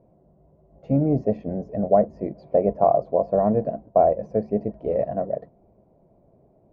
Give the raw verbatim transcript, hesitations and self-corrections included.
Two musicians in white suits play guitars while surrounded by associated gear and a red